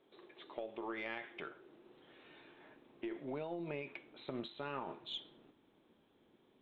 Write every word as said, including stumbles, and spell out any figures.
It's called the reactor. It will make some sounds.